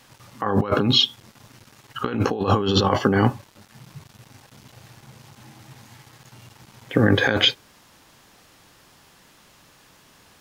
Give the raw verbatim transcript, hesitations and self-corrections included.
our weapons. Let's go ahead and pull the hoses off for now. So we're going to attach